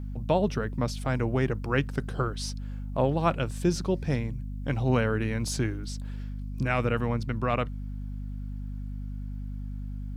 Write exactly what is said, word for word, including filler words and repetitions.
Baldric must find a way to break the curse. A lot of physical pain and hilarity ensues. Now that everyone's been brought up